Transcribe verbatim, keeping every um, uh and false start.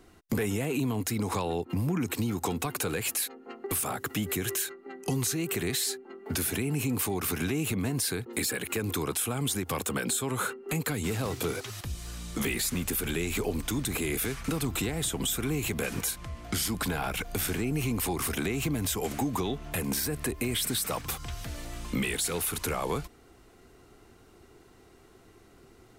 Ben jij iemand die nogal moeilijk nieuwe contacten legt, vaak piekert, onzeker is? De Vereniging voor Verlegen Mensen is erkend door het Vlaams Departement Zorg en kan je helpen. Wees niet te verlegen om toe te geven dat ook jij soms verlegen bent. Zoek naar Vereniging voor Verlegen Mensen op Google en zet de eerste stap. Meer zelfvertrouwen?